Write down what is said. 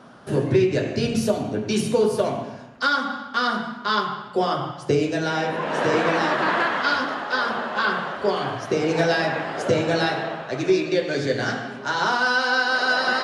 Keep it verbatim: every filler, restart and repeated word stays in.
will play their theme song, the disco song. Ah, ah, ah, Guan, staying alive, staying alive. Ah, ah, ah, Guan, staying alive, staying alive. I give you Indian version, huh? Ah.